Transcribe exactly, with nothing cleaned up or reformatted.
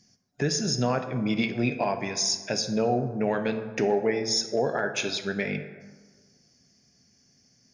This is not immediately obvious as no Norman doorways or arches remain.